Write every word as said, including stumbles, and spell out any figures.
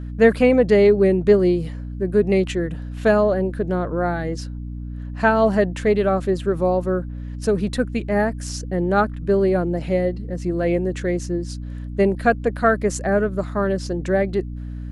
There came a day when Billy, the good-natured, fell and could not rise. Hal had traded off his revolver, so he took the axe and knocked Billy on the head as he lay in the traces, then cut the carcass out of the harness and dragged it